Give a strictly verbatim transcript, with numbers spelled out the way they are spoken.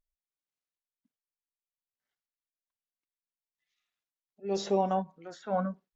Lo sono, lo sono.